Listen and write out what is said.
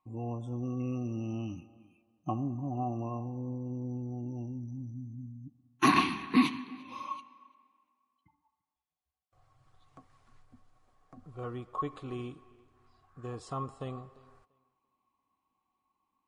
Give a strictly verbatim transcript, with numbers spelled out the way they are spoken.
vô dung nam mô. Very quickly, there's something